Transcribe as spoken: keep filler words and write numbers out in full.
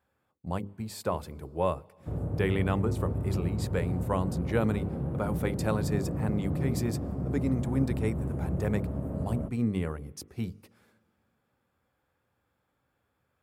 might be starting to work. Daily numbers from Italy, Spain, France and Germany about fatalities and new cases are beginning to indicate that the pandemic might be nearing its peak.